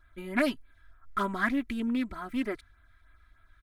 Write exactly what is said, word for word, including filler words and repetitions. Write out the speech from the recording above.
નિર્ણય અમારી ટીમની ભાવિ રચના